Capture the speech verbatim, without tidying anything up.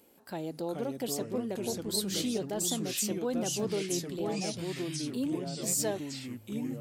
kaj je dobro, ker se bolj lepo posušijo, da se med seboj ne bodo lepljene. In z